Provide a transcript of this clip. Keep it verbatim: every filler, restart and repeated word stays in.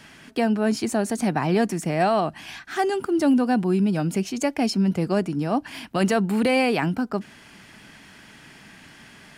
한번 씻어서 잘 말려두세요. 한 움큼 정도가 모이면 염색 시작하시면 되거든요. 먼저 물에 양파 껍